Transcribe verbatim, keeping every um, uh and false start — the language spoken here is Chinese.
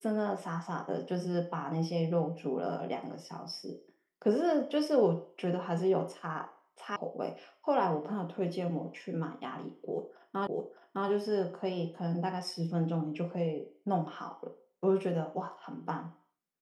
真的傻傻的，就是把那些肉煮了两个小时。可是就是我觉得还是有差差口味。后来我朋友推荐我去买压力锅，然后然后就是可以可能大概十分钟你就可以弄好了，我就觉得哇很棒。